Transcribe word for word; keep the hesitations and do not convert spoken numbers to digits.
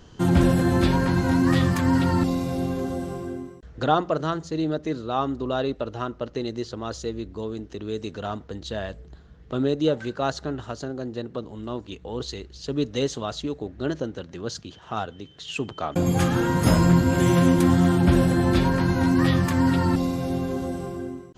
ग्राम प्रधान श्रीमती राम दुलारी, प्रधान प्रतिनिधि समाज सेवी गोविंद त्रिवेदी, ग्राम पंचायत पमेदिया विकासखंड हसनगंज जनपद उन्नाव की ओर से सभी देशवासियों को गणतंत्र दिवस की हार्दिक शुभकामनाएं।